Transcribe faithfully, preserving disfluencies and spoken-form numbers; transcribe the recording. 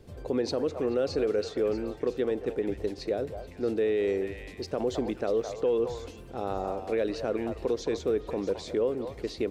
Comenzamos con una celebración propiamente penitencial, donde estamos invitados todos a realizar un proceso de conversión que siempre